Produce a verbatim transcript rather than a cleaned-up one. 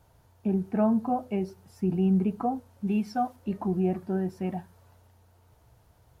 El tronco es cilíndrico, liso y cubierto de cera.